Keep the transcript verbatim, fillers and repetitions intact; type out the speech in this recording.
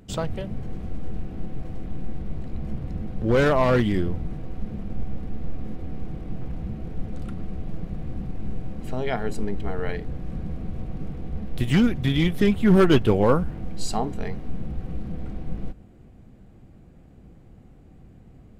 Second. Where are you? I feel like I heard something to my right. Did you did you think you heard a door? Something.